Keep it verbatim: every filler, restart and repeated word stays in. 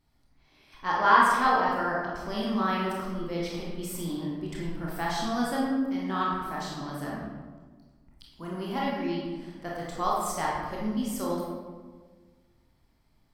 At last, however, a plain line of cleavage can be seen between professionalism and non-professionalism. When we had agreed that the twelfth step couldn't be sold